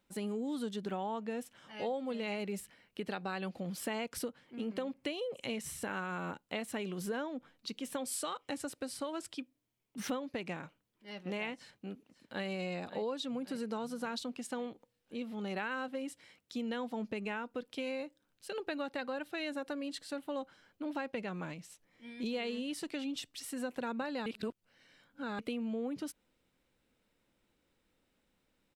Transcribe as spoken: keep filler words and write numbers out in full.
fazem uso de drogas, é, ou mulheres é. que trabalham com sexo. Uhum. Então, tem essa, essa ilusão de que são só essas pessoas que vão pegar. É verdade. Né? É, é, hoje, muitos é. idosos acham que são invulneráveis, que não vão pegar, porque se não pegou até agora, foi exatamente o que o senhor falou, não vai pegar mais. Uhum. E é isso que a gente precisa trabalhar. Ah, tem muitos